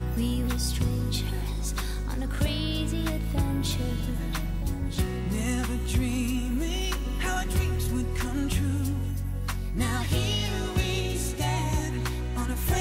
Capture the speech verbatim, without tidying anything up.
We were strangers on a crazy adventure, never dreaming how our dreams would come true. Now here we stand on a